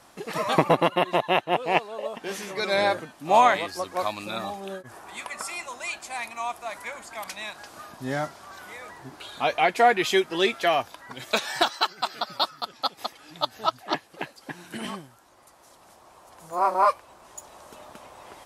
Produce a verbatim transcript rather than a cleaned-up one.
This is gonna happen. More. Oh, look, look, coming now. You can see the leech hanging off that goose coming in. Yeah. I, I tried to shoot the leech off.